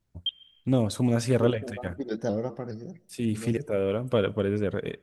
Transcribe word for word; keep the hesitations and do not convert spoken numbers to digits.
No, es como una sierra eléctrica. Una filetadora parecida. Sí, No sé. filetadora, para- parece ser. eh,